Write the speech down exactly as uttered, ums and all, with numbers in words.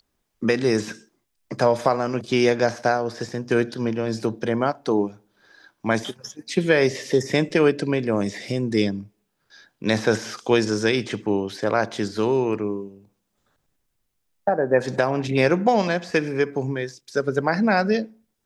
Beleza. Eu tava falando que ia gastar os sessenta e oito milhões do prêmio à toa. Mas se você tiver esses sessenta e oito milhões rendendo nessas coisas aí, tipo, sei lá, tesouro, cara, deve dar um dinheiro bom, né? Pra você viver por mês. Não precisa fazer mais nada.